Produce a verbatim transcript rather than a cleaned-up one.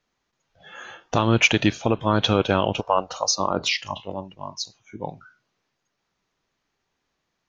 Damit steht die volle Breite der Autobahntrasse als Start- oder Landebahn zur Verfügung.